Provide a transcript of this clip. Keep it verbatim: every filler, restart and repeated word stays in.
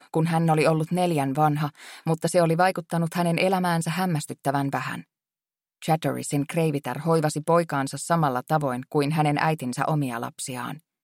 kun hän oli ollut neljän vanha, mutta se oli vaikuttanut hänen elämäänsä hämmästyttävän vähän. Chatterisin kreivitär hoivasi poikaansa samalla tavoin kuin hänen äitinsä omia lapsiaan.